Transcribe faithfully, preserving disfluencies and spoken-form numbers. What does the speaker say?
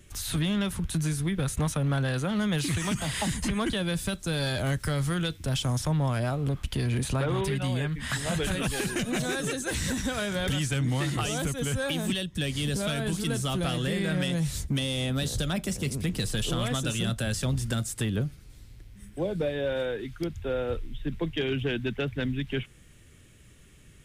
Tu te souviens, là, faut que tu dises oui, parce que sinon ça va être malaisant, là, mais c'est moi, c'est moi qui avais fait euh, un cover là, de ta chanson Montréal, là, puis que j'ai slide ben mon T D M. Oui, ben, ouais, c'est ça. Ouais, ben, Please aime-moi. Ah, ouais, c'est ça. Il voulait le plugger, là, c'est ouais, un beau qui nous en parlait, là, mais, mais, mais justement, qu'est-ce qui explique ce changement ouais, d'orientation, ça. d'identité-là? Ouais, ben, euh, écoute, euh, c'est pas que je déteste la musique que je